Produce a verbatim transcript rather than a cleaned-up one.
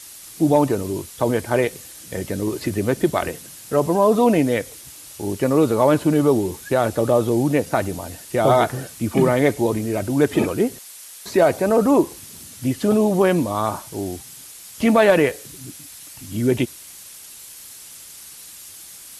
ပူပေါင်းကျွန်တော်တို့ဆောင်ရွက်ထားတဲ့အဲကျွန်တော်တို့အစီအစဉ်ပဲဖြစ်ပါတယ်အဲ့တော့ပထမဆုံးအနေနဲ့ဟိုကျွန်တော်တို့စကားဝိုင်းဆွေးနွေးပွဲကိုဆရာဒေါက်တာဇော်ဦးနဲ့စကြင်ပါတယ်ဆရာကဒီဖိုရမ်ရဲ့ကိုအော်ဒီနေတာတူလည်းဖြစ်တော့လေဆရာကျွန်တော်တို့ဒီဆွေးနွေးပွဲမှာဟိုကျင်းပရတဲ့ရည်ရွယ်ချက်